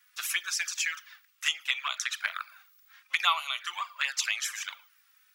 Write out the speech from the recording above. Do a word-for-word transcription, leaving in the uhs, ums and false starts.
The Fitness Institute, din genvej til eksperterne. Mit navn er Henrik Duer, og jeg er træningsfysiolog.